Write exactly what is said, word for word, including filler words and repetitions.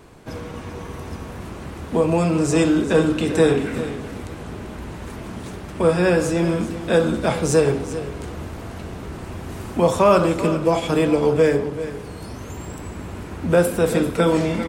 ومنزل الكتاب وهازم الأحزاب وخالق البحر العباب بث في الكون